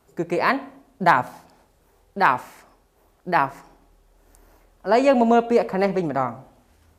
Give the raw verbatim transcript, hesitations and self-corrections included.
Kekian đạp đạp đạp lấy dân mà mơ bịa khả năng bình mà đòn